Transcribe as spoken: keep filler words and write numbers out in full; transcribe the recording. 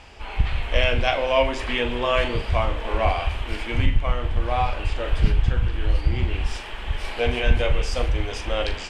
And that will always be in line with parampara. If you leave parampara and start to interpret your own meanings, then you end up with something that's not exact.